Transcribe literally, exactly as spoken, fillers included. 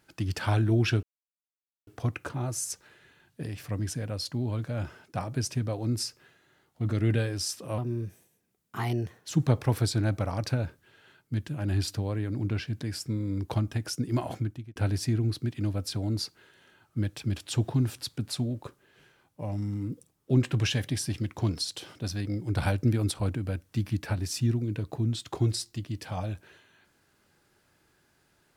Digitalloge Podcasts. Ich freue mich sehr, dass du, Holger, da bist hier bei uns. Holger Röder ist ähm, ein super professioneller Berater mit einer Historie und unterschiedlichsten Kontexten, immer auch mit Digitalisierungs-, mit Innovations-, mit, mit Zukunftsbezug. Ähm, und du beschäftigst dich mit Kunst. Deswegen unterhalten wir uns heute über Digitalisierung in der Kunst, Kunst digital.